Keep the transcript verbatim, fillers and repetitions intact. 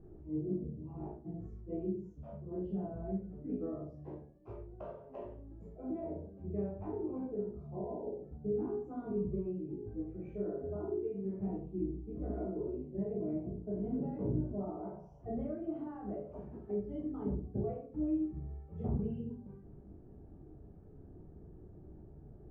Heavy, hot, and space, bloodshot eyes. Pretty gross. Okay, we gotta find out what they're called. They're not zombie babies, they're for sure. Zombie babies are kind of cute. These are ugly. But anyway, put him back in the box. And there you have it. I did my wifely duty.